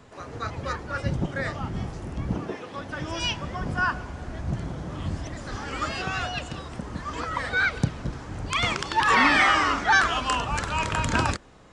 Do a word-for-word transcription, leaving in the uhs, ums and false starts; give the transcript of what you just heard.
Kuba, Kuba, Kuba, zejdź w górę! Do końca już, do końca!